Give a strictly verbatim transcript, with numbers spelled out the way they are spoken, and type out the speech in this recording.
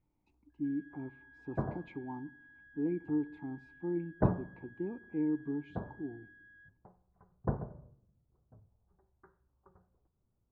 University of Saskatchewan, later transferring to the Cadell Airbrush School.